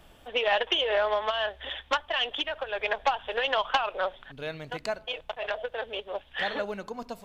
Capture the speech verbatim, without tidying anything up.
divertido, digamos, más, más tranquilos con lo que nos pase, no enojarnos. Realmente, no Car- de nosotros mismos. Carla, bueno, ¿cómo está